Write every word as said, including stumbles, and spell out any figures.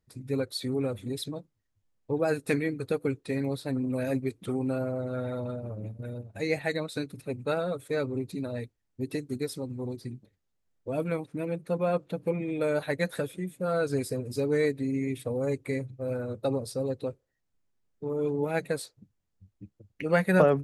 تدي لك سيولة في جسمك. وبعد التمرين بتاكل تاني مثلا علبة تونة، آه، أي حاجة مثلا أنت تحبها فيها بروتين عادي، بتدي جسمك بروتين. وقبل ما تنام أنت بقى بتاكل حاجات خفيفة زي ز- زبادي، فواكه، آه، طبق سلطة، و- وهكذا. وبعد كده طيب